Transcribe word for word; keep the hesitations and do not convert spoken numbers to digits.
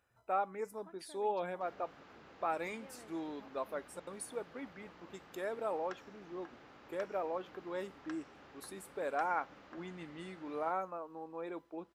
Tá a mesma pessoa arrematar parentes do, da facção, isso é proibido, porque quebra a lógica do jogo, quebra a lógica do R P. Você esperar o inimigo lá no, no, no aeroporto